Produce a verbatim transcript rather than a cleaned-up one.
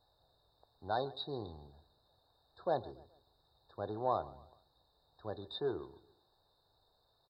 nineteen, twenty, twenty-one, twenty-two.